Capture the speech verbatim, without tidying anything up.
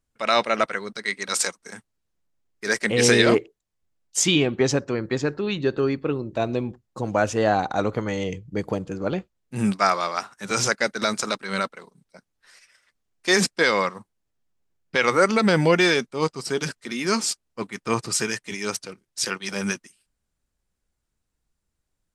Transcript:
Preparado para la pregunta que quiero hacerte. ¿Quieres que empiece yo? Eh, sí, empieza tú, empieza tú y yo te voy preguntando en- con base a, a lo que me, me cuentes, ¿vale? Mm, Va, va, va. Entonces acá te lanzo la primera pregunta. ¿Qué es peor? ¿Perder la memoria de todos tus seres queridos o que todos tus seres queridos te ol- se olviden de ti?